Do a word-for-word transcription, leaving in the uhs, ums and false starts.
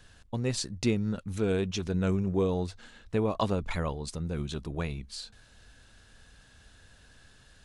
On this dim verge of the known world, there were other perils than those of the waves.